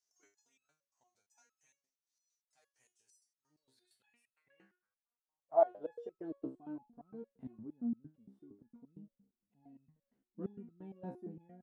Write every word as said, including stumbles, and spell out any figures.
Alright, let's check out the final product, and we are looking super clean. And really the main lesson here